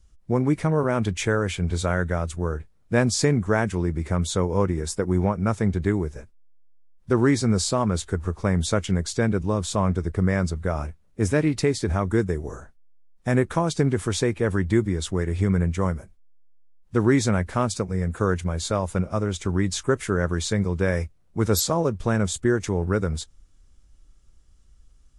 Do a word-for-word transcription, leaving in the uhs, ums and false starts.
When we come around to cherish and desire God's word, then sin gradually becomes so odious that we want nothing to do with it. The reason the psalmist could proclaim such an extended love song to the commands of God, is that he tasted how good they were. And it caused him to forsake every dubious way to human enjoyment. The reason I constantly encourage myself and others to read Scripture every single day, with a solid plan of spiritual rhythms,